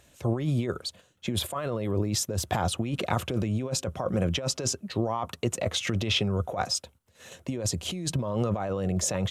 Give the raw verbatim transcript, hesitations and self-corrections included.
three years. She was finally released this past week after the U S Department of Justice dropped its extradition request. The U S accused Meng of violating sanctions